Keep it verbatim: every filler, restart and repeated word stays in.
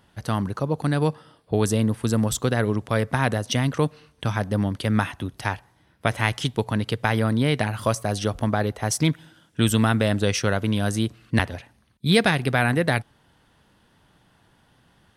تا آمریکا بکنه و حوزه نفوذ مسکو در اروپای بعد از جنگ رو تا حد ممکن محدودتر و تأکید بکنه که بیانیه درخواست از ژاپن برای تسلیم لزوما به امضای شوروی نیازی نداره. یه برگ برنده در